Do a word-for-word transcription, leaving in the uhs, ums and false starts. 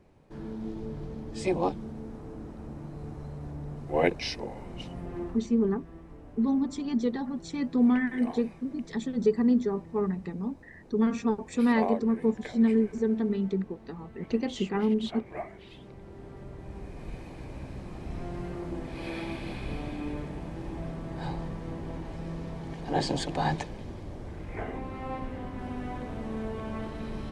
See what? White shores. খুশি হলাম। এবং হচ্ছে গিয়ে যেটা হচ্ছে তোমার যে তুমি আসলে যেখানেই জব করো না কেন, তোমার সবসময় আগে তোমার প্রফেশনালিজমটা মেনটেন করতে হবে, ঠিক আছে? কারণ أنا اسمه سبعات.